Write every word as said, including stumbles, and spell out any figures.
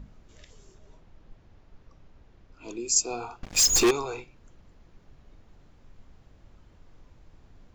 Алиса, сделай.